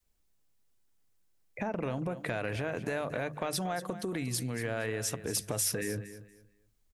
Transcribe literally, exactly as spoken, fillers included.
Caramba, cara, já é, é quase um ecoturismo já esse, esse passeio.